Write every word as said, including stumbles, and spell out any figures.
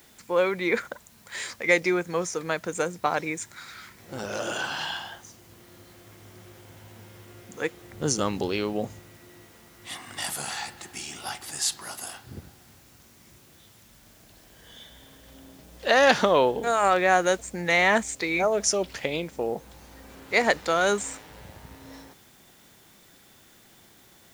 explode you. Like I do with most of my possessed bodies. Uh, like this is unbelievable. It never had to be like this, brother. Ew. Oh god, that's nasty. That looks so painful. Yeah, it does.